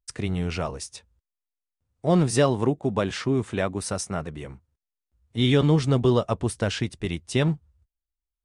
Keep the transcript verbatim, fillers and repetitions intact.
искреннюю жалость. Он взял в руку большую флягу со снадобьем. Ее нужно было опустошить перед тем,